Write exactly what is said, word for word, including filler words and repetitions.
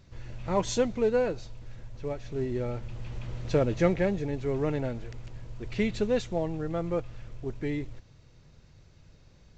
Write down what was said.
how simple it is to actually uh, turn a junk engine into a running engine. The key to this one, remember, would be